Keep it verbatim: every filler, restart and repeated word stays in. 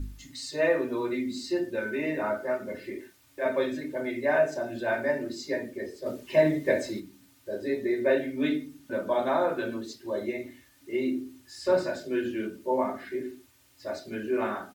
succès ou nos réussites de ville en termes de chiffres. La politique familiale, ça nous amène aussi à une question qualitative, c'est-à-dire d'évaluer le bonheur de nos citoyens. Et ça, ça ne se mesure pas en chiffres, ça se mesure en